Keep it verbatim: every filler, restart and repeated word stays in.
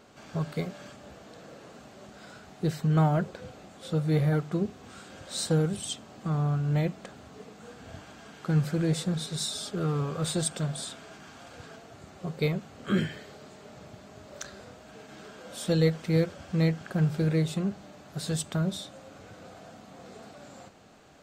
Okay, if not, so we have to search uh, net configuration uh, assistance. Okay, select here net configuration assistance.